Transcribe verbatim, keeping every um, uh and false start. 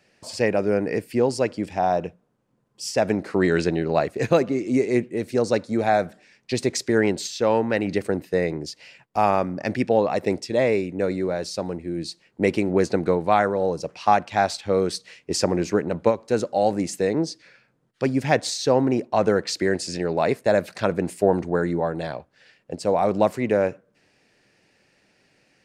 To say it other than it feels like you've had seven careers in your life. Like it, it, it feels like you have just experienced so many different things. Um, and people, I think today know you as someone who's making wisdom go viral, as a podcast host, is someone who's written a book, does all these things. But you've had so many other experiences in your life that have kind of informed where you are now. And so I would love for you to